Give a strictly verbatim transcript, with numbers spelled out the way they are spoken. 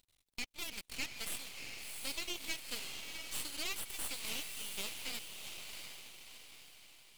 आपल्या रथात बसून वनविहार करून सूर्यास्त समय किल्ल्यात परतले.